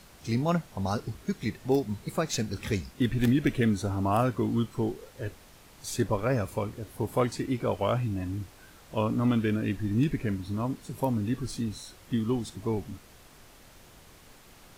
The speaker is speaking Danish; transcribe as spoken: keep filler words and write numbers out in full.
Glimrende og meget uhyggeligt våben i for eksempel krig. Epidemibekæmpelse har meget gået ud på at separere folk, at få folk til ikke at røre hinanden. Og når man vender epidemibekæmpelsen om, så får man lige præcis biologiske våben.